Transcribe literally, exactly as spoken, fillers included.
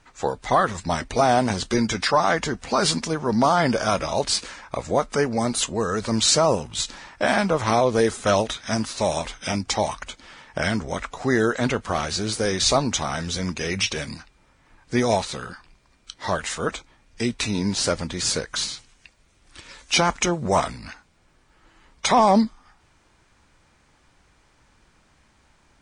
For part of my plan has been to try to pleasantly remind adults of what they once were themselves, and of how they felt and thought and talked, and what queer enterprises they sometimes engaged in. The Author. Hartford, eighteen seventy-six. Chapter one. Tom,